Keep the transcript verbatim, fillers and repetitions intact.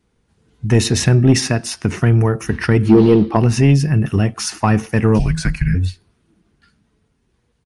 This assembly sets the framework for trade union policies and elects five federal executives.